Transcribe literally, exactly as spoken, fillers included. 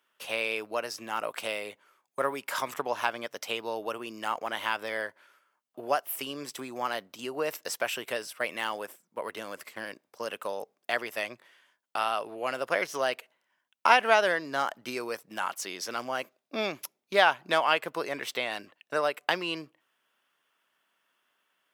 okay, what is not okay, what are we comfortable having at the table, what do we not want to have there, what themes do we want to deal with, especially because right now with what we're dealing with, current political everything, uh, one of the players is like, I'd rather not deal with Nazis. And I'm like, mm, yeah, no, I completely understand. And they're like, I mean,